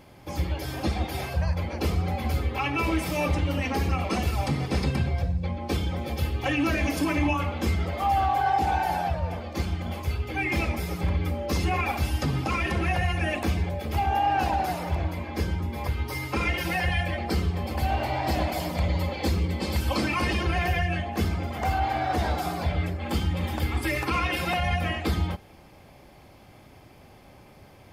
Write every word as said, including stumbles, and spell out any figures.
I know it's hard to believe, I know, I know. Are you ready for twenty-one? Make it up. Shout. Are you ready? Are you ready? Okay, are you ready? I say, are you ready?